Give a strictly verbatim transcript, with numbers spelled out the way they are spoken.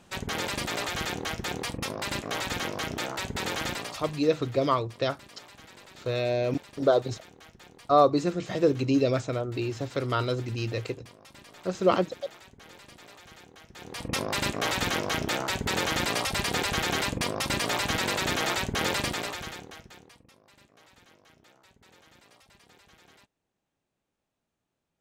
أصحاب جديدة في الجامعة وبتاع، فممكن بقى بيس آه، بيسافر في حتت جديدة مثلًا، بيسافر مع ناس جديدة كده، بس الواحد زمان